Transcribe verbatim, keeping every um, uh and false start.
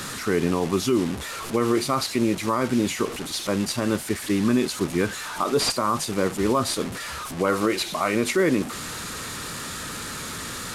training over Zoom, whether it's asking your driving instructor to spend ten or fifteen minutes with you at the start of every lesson, whether it's buying a training